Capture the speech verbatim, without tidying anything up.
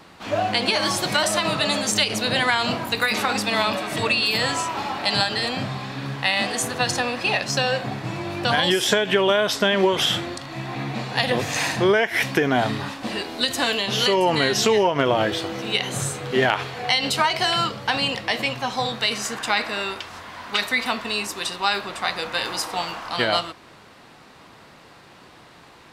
And yeah, this is the first time we've been in the States. We've been around, the Great Frog has been around for forty years in London, and this is the first time we're here. So, the and you said your last name was? I don't Lehtinen. Litonen. Suomi, Suomilaiset. Yes. Yeah. And Trico, I mean, I think the whole basis of Trico, we're three companies, which is why we call Trico, but it was formed on yeah. a love of